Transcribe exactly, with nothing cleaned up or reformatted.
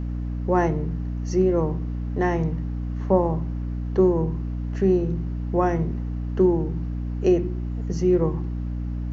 one zero nine four two three one two eight zero.